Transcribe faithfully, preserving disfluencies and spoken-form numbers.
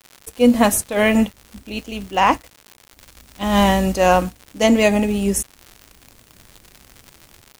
skin has turned completely black, and um, then we are going to be using